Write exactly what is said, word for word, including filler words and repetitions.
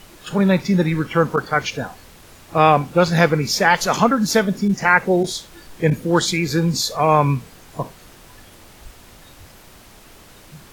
twenty nineteen that he returned for a touchdown. Um, doesn't have any sacks. one hundred seventeen tackles in four seasons. Um,